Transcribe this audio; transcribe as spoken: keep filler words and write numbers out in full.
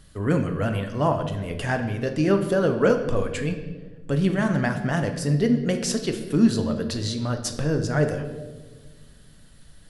A rumor running at large in the academy that the old fellow wrote poetry, but he ran the mathematics and didn't make such a foozle of it as you might suppose either.